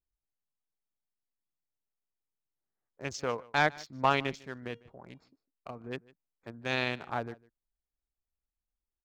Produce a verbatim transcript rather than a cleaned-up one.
And so x minus your midpoint of it, and then either